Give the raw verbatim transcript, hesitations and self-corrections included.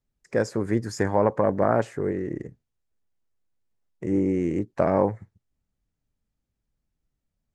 Esquece o vídeo, você rola pra baixo e, e, e tal.